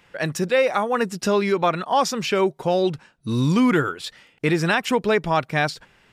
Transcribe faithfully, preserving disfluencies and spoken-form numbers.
And today I wanted to tell you about an awesome show called Looters. It is an actual play podcast